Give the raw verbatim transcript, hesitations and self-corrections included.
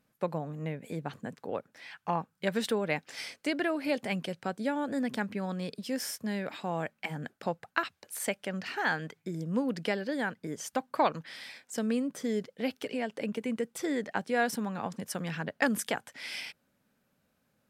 på gång nu i Vattnet går. Ja, jag förstår det. Det beror helt enkelt på att jag, Nina Campioni, just nu har en pop-up second hand i Modgallerian i Stockholm. Så min tid räcker helt enkelt inte tid att göra så många avsnitt som jag hade önskat.